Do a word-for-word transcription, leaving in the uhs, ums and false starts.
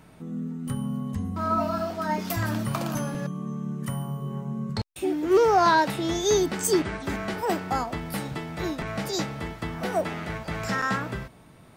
木偶奇遇记。